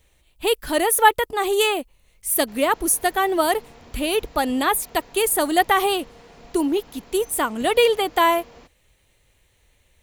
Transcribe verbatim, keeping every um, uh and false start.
हे खरंच वाटत नाहीये! सगळ्या पुस्तकांवर थेट पन्नास टक्के सवलत आहे. तुम्ही किती चांगलं डील देताय.